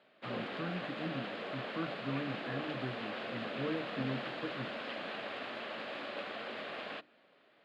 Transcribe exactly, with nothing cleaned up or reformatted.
While returning to India, he first joined the family business in oil field equipment.